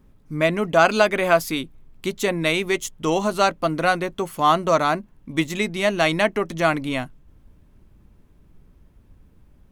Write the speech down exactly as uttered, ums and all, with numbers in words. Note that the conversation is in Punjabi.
ਮੈਨੂੰ ਡਰ ਲੱਗ ਰਿਹਾ ਸੀ ਕਿ ਚੇਨਈ ਵਿੱਚ ਦੋ ਹਜ਼ਾਰ ਪੰਦਰਾਂ ਦੇ ਤੂਫਾਨ ਦੌਰਾਨ ਬਿਜਲੀ ਦੀਆਂ ਲਾਈਨਾਂ ਟੁੱਟ ਜਾਣਗੀਆਂ।